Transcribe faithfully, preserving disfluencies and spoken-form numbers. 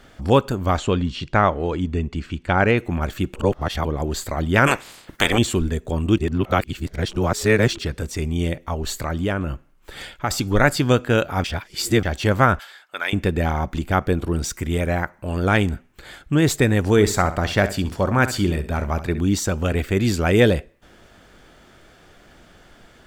Vot va solicita o identificare, cum ar fi pașaportul australian, permisul de conducere, și cetățenie australiană. Asigurați-vă că așa este ceva înainte de a aplica pentru înscrierea online. Nu este nevoie să atașați informațiile, dar va trebui să vă referiți la ele.